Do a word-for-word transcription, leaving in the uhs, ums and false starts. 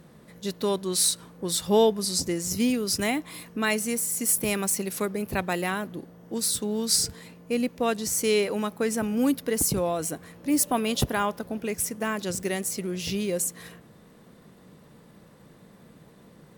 de todos os roubos, os desvios, né? Mas esse sistema, se ele for bem trabalhado, o SUS, ele pode ser uma coisa muito preciosa, principalmente para a alta complexidade, as grandes cirurgias.